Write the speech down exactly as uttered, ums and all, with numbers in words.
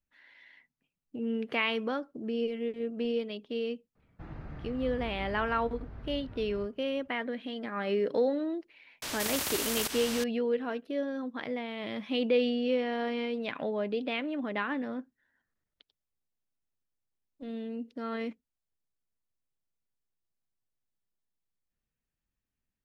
ừm, cai bớt bia bia này kia, kiểu như là lâu lâu cái chiều cái ba tôi hay ngồi uống rồi nói chuyện này kia vui vui thôi, chứ không phải là hay đi ờ, nhậu rồi đi đám như hồi đó nữa. Ừ, rồi